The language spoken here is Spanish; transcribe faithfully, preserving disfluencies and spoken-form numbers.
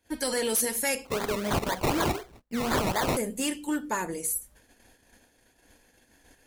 de los efectos de nuestra acción nos hará sentir culpables.